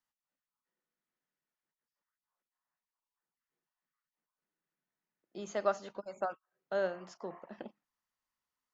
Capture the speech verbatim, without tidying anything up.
E você gosta de correr só... Ah, desculpa.